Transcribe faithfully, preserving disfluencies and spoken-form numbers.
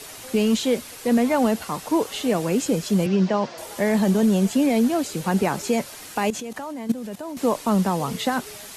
原因是人们认为跑酷是有危险性的运动，而很多年轻人又喜欢表现，把一些高难度的动作放到网上，